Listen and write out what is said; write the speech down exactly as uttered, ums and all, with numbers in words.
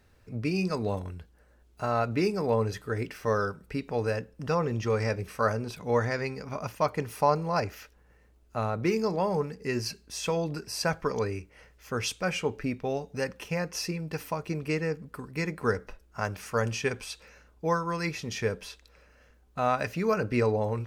Being alone. Uh, being alone is great for people that don't enjoy having friends or having a a fucking fun life. Uh, being alone is sold separately for special people that can't seem to fucking get a get a grip on friendships or relationships. Uh, if you want to be alone